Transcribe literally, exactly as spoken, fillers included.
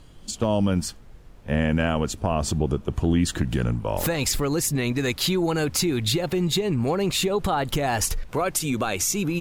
installments, and now it's possible that the police could get involved. Thanks for listening to the Q one oh two Jeff and Jen Morning Show podcast, brought to you by C B